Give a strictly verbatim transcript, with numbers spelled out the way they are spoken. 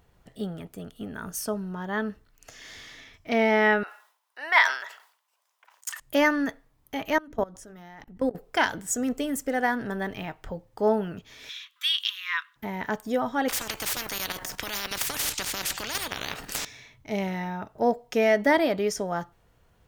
ingenting innan sommaren. Eh, men en, en podd som är bokad, som inte är inspelad än, men den är på gång. Det är eh, att jag har liksom lite funderat på det här med första förskollärare. Eh, och eh, där är det ju så att